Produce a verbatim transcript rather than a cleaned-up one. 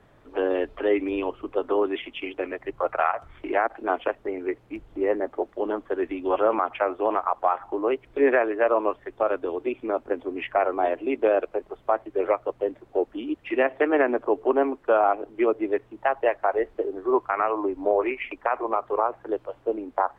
de trei mii o sută douăzeci și cinci de metri pătrați, iar prin această investiție ne propunem să revigorăm acea zonă a parcului prin realizarea unor sectoare de odihnă, pentru mișcare în aer liber, pentru spații de joacă pentru copii și de asemenea ne propunem că biodiversitatea care este în jurul canalului Mori și cadrul natural să le păstrăm intact.